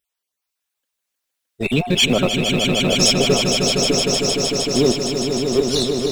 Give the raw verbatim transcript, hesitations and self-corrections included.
The Englishman